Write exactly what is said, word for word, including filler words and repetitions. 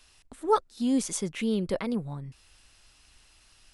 Of what use is a dream to anyone?